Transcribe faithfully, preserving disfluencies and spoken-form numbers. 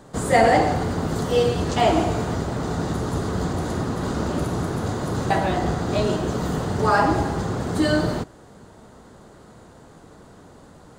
seven, eight, and seven, eight. One, two.